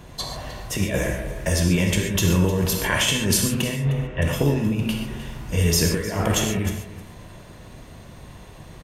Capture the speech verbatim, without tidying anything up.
together as we enter into the Lord's Passion this weekend and Holy Week. It is a great opportunity